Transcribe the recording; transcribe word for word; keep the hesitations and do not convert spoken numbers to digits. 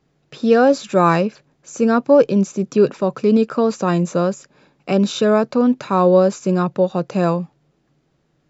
Peirce Drive Singapore Institute for Clinical Sciences and Sheraton Towers Singapore Hotel